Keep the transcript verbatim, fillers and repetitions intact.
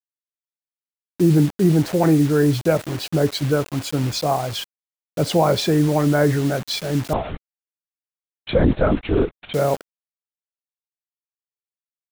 Even even twenty degrees difference makes a difference in the size. That's why I say you want to measure them at the same time. Same temperature. So